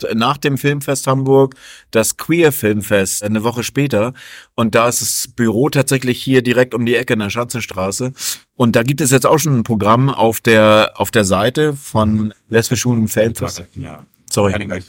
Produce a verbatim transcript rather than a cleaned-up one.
nach dem Filmfest Hamburg das Queer Filmfest eine Woche später. Und da ist das Büro tatsächlich hier direkt um die Ecke in der Schanzenstraße. Und da gibt es jetzt auch schon ein Programm auf der auf der Seite von Lesbisch Schwulen Filmfest. Ja. Sorry.